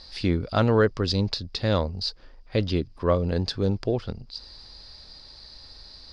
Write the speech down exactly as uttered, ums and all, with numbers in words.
Few unrepresented towns had yet grown into importance.